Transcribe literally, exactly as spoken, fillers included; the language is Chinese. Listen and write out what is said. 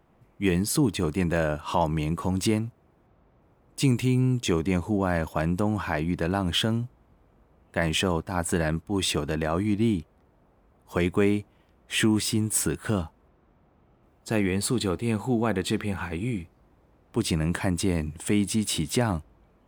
元素酒店的好眠空间，静听酒店户外环东海域的浪声，感受大自然不朽的疗愈力，回归舒心此刻。在元素酒店户外的这片海域，不仅能看见飞机起降、